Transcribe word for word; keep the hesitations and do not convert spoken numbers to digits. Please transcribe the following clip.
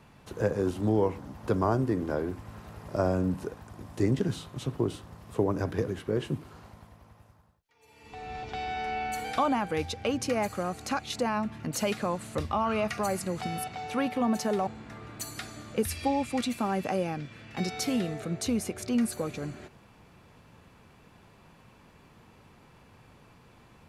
It is more demanding now and dangerous, I suppose, for want of a better expression. On average, eighty aircraft touch down and take off from R A F Brize Norton's three kilometre long. It's four forty-five a m and a team from two sixteen Squadron